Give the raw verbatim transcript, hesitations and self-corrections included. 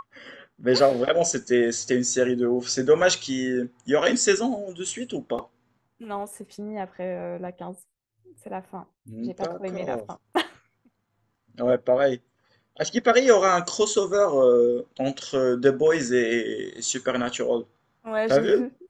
Mais genre vraiment c'était c'était une série de ouf. C'est dommage qu'il il y aura une saison de suite ou pas? Non, c'est fini après euh, la quinze. C'est la fin. J'ai pas trop aimé la D'accord. fin. Ouais, pareil. À ce qui paraît, il y aura un crossover euh, entre The Boys et, et Supernatural. Ouais, T'as j'ai vu? vu.